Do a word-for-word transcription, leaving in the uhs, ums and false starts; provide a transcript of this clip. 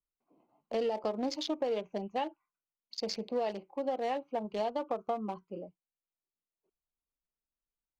En la cornisa superior central se sitúa el escudo real flanqueado por dos mástiles.